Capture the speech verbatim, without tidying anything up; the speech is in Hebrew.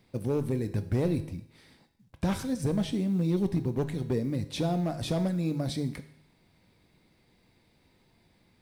לבוא ולדבר איתי. תכל'ס, זה מה שמעיר אותי בבוקר באמת. שם, שם אני, מה ש...